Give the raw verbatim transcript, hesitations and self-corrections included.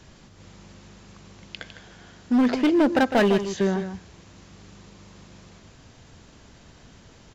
мультфильмы про полицию